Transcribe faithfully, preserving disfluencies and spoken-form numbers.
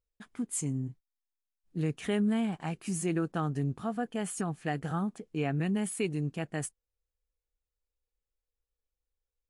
Poutine. Le Kremlin a accusé l'OTAN d'une provocation flagrante et a menacé d'une catastrophe.